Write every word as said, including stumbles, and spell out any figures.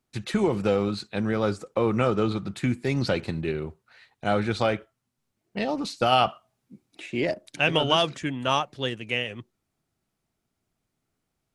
to two of those and realized, oh no, those are the two things I can do. And I was just like, hey, I'll just stop. Shit. I'm allowed to not play the game.